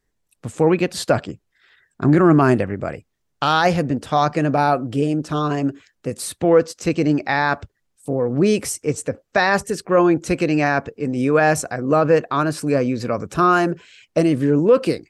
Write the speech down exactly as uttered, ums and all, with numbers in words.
before we get to Stuckey, I'm going to remind everybody, I have been talking about Game Time, that sports ticketing app, for weeks. It's the fastest growing ticketing app in the U S. I love it. Honestly, I use it all the time. And if you're looking